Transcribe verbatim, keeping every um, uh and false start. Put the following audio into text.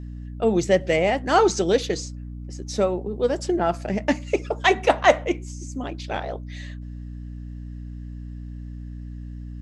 Oh, was that bad? No, it was delicious. I said, so, well, that's enough. I, oh my God, this is my child.